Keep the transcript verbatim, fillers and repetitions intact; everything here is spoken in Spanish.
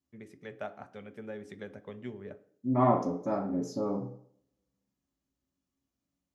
en bicicleta hasta una tienda de bicicletas con lluvia. No, total, eso.